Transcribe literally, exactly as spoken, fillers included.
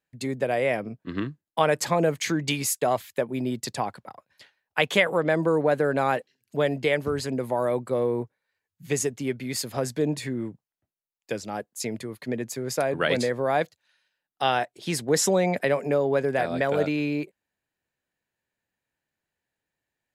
dude that I am, mm-hmm. on a ton of True D stuff that we need to talk about. I can't remember whether or not when Danvers and Navarro go visit the abusive husband who does not seem to have committed suicide right. when they've arrived. Uh, he's whistling. I don't know whether that like melody... That.